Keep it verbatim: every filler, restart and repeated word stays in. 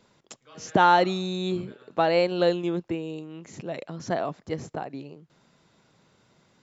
study but then learn new things like outside of just studying